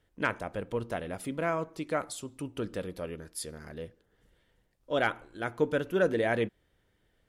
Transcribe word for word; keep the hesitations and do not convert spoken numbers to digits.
nata per portare la fibra ottica su tutto il territorio nazionale. Ora, la copertura delle aree